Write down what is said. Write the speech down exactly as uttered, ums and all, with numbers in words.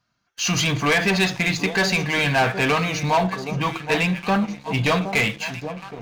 Sus influencias estilísticas incluyen a Thelonious Monk, Duke Ellington y John Cage.